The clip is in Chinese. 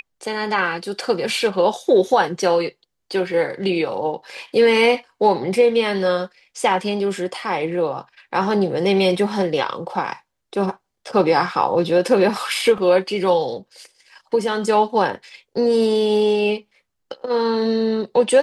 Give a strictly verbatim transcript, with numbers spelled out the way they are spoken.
加拿大就特别适合互换交友，就是旅游，因为我们这面呢夏天就是太热，然后你们那面就很凉快，就特别好，我觉得特别适合这种互相交换。你，嗯，我觉